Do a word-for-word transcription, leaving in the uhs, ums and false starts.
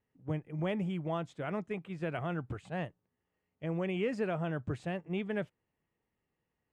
when when he wants to. I don't think he's at one hundred percent. And when he is at one hundred percent, and even if